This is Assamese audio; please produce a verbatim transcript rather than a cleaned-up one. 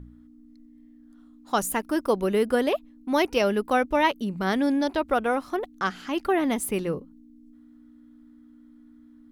সঁচাকৈ ক'বলৈ গ'লে মই তেওঁলোকৰ পৰা ইমান উন্নত প্ৰদৰ্শন আশাই কৰা নাছিলোঁ।